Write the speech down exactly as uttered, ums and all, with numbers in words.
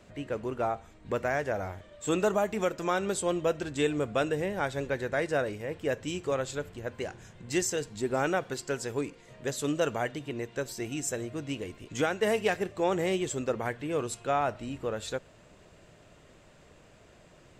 का गुर्गा बताया जा रहा है। सुंदर भाटी वर्तमान में सोनभद्र जेल में बंद हैं। आशंका जताई जा रही है कि अतीक और अशरफ की हत्या जिस जिगाना पिस्टल से हुई वह सुंदर भाटी के नेतृत्व से ही सनी को दी गई थी। जानते हैं कि आखिर कौन है ये सुंदर भाटी और उसका अतीक और अशरफ